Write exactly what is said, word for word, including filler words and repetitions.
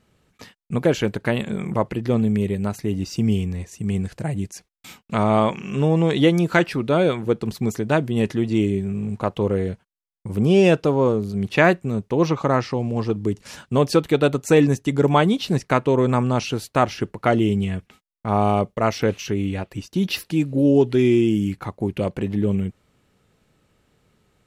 Ну, конечно, это в определенной мере наследие семейное, семейных традиций. А, ну, ну, я не хочу, да, в этом смысле, да, обвинять людей, которые вне этого, замечательно, тоже хорошо может быть. Но вот все-таки вот эта цельность и гармоничность, которую нам наши старшие поколения, а, прошедшие и атеистические годы, и какую-то определенную